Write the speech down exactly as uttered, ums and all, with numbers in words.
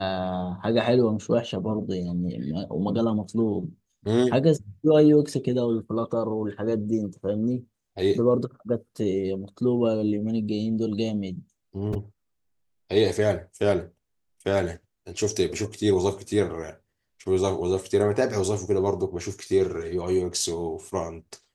آه حاجة حلوة مش وحشة برضه يعني، م- ومجالها مطلوب. امم. حاجة زي اليو اي يو اكس كده والفلاتر والحاجات دي، انت فاهمني. دي حقيقة. برضه حاجات آه، مطلوبة اليومين الجايين دول جامد. امم. حقيقة فعلا فعلا فعلا. انا شفت بشوف كتير وظائف كتير. شوف وظائف وظائف كتير، انا متابع وظائف كده برضو، بشوف كتير يو اي يو اكس وفرونت.